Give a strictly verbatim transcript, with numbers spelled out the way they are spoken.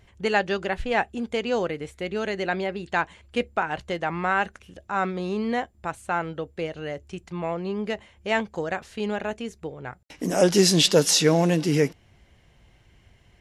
della geografia interiore ed esteriore della mia vita, che parte da Markt am Inn, passando per Tittmoning e ancora fino a Ratisbona. In all diesen Stationen, die hier